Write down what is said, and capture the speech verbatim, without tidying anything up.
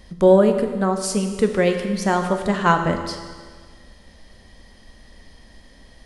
Boy could not seem to break himself of the habit.